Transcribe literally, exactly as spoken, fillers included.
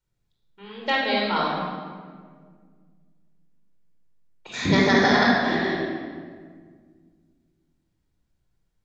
Mm, también vamos.